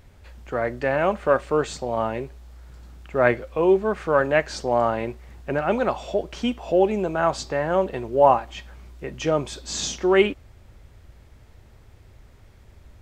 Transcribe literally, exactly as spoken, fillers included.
Drag down for our first line, drag over for our next line, and then I'm going to hold, keep holding the mouse down and watch. It jumps straight